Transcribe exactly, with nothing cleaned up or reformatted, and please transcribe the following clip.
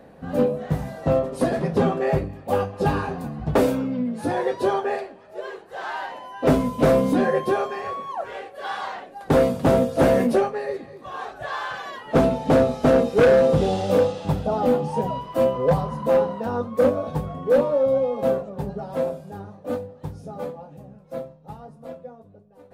Sing it to me one time. Sing it to me two times. Sing it to me three times. Sing it to me four times. What's my number? Whoa, right now.